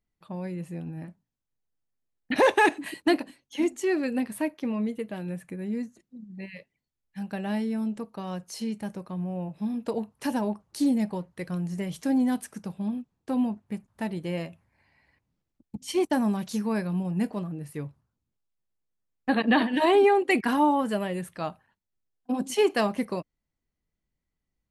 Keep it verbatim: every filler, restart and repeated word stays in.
可愛いですよね。なんか YouTube なんかさっきも見てたんですけど、YouTube でなんかライオンとかチータとかも本当おただ大きい猫って感じで人に懐くと本当もうべったりで、チータの鳴き声がもう猫なんですよ。だからラ、ライオンってガオーじゃないですか。もうチータは結構